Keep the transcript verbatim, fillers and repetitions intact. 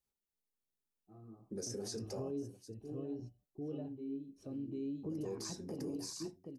اه بس نفس مثلا الطعم. فرايز فرايز كولا ساندي ساندي، كل بطاطس حتى ال... البطاطس. حتى